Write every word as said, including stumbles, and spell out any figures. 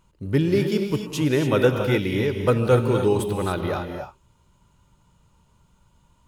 بلی کی پچی نے مدد کے لیے بندر کو دوست بنا لیا۔